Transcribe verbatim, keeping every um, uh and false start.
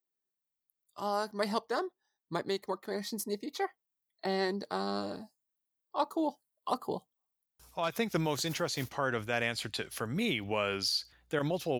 uh, might help them, might make more connections in the future, and uh, all cool, all cool. Oh, I think the most interesting part of that answer to for me was there are multiple